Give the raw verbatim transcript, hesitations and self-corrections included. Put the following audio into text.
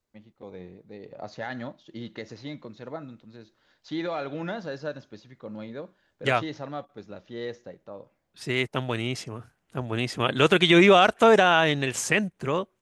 México de, de hace años y que se siguen conservando. Entonces, sí he ido a algunas, a esa en específico no he ido, pero Ya, sí, se arma pues la fiesta y todo. sí, están buenísimas, están buenísimas. Lo otro que yo iba harto era en el centro.